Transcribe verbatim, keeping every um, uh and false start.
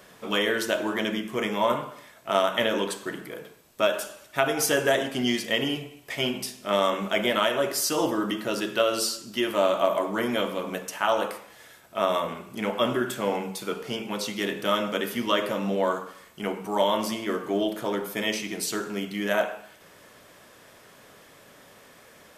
layers that we're going to be putting on, uh, and it looks pretty good. But having said that, you can use any paint. Um, again, I like silver because it does give a, a, a ring of a metallic um, you know, undertone to the paint once you get it done. But if you like a more you know, bronzy or gold colored finish, you can certainly do that.